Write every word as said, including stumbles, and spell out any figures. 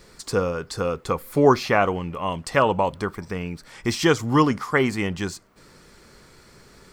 to to to foreshadow and um tell about different things. It's just really crazy and just